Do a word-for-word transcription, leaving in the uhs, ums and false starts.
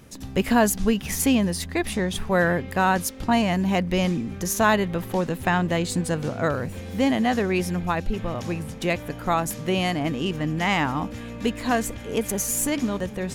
Because we see in the scriptures where God's plan had been decided before the foundations of the earth. Then another reason why people reject the cross then and even now, because it's a signal that there's